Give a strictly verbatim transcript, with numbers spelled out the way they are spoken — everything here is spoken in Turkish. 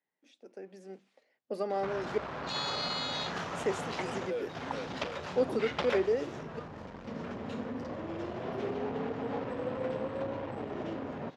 İşte tabii bizim o zamanın sesli dizi gibi. Evet, evet, evet. Oturup böyle